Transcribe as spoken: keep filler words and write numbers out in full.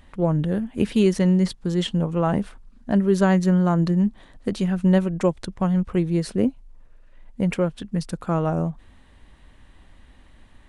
wonder, if he is in this position of life and resides in London, that you have never dropped upon him previously?" interrupted Mister Carlyle.